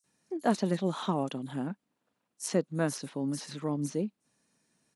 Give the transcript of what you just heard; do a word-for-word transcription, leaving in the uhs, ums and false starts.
"Isn't that a little hard on her?" said merciful Missus Romsey.